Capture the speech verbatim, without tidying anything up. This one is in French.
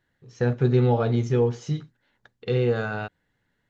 C'est un peu démoralisé aussi. Et, euh,